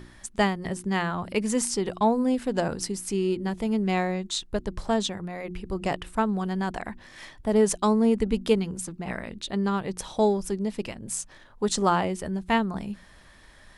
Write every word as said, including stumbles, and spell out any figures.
then as now, existed only for those who see nothing in marriage but the pleasure married people get from one another, that is, only the beginnings of marriage, and not its whole significance, which lies in the family.